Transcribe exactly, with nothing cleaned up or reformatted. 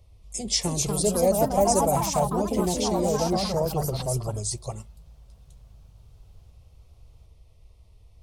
این چند روزه باید به طرز وحشتناکی نقش یه آدم شاد و خوشحال رو بازی کنم.